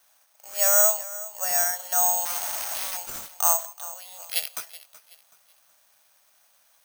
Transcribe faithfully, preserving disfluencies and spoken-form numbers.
There were no means of doing it.